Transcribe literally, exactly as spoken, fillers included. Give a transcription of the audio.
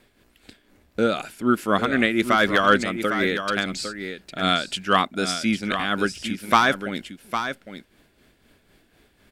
Ugh, threw for one hundred eighty-five Ugh, yards on thirty-eight attempts, on thirty-eight attempts uh, to drop the uh, season drop average to five point two five point.